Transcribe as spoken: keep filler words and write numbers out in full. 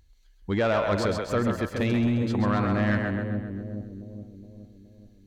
We got out, like I said, thirty fifteen, somewhere around in there.